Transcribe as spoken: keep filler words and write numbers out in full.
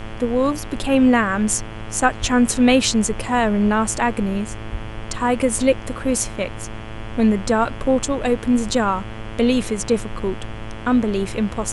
The wolves became lambs. Such transformations occur in last agonies. Tigers lick the crucifix. When the dark portal opens ajar, belief is difficult, unbelief impossible.